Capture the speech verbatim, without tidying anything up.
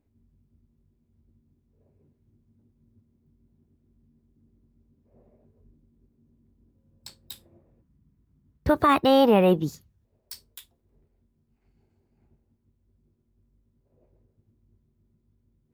Tufa ɗaya da rabi.